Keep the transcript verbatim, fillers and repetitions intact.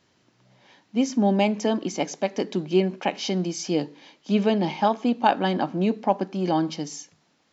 This momentum is expected to gain traction this year given a healthy pipeline of new property launches